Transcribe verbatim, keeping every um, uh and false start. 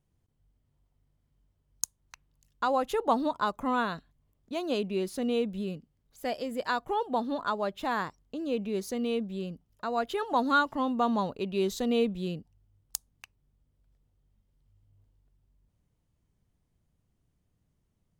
Awɔtwe bɔ ho akron a yenya aduoson abien. Sɛ edze akron bɔ ho awɔtwe a inya aduoson abien. Awɔtwe bɔ ho akron bɛma wo aduoson abien.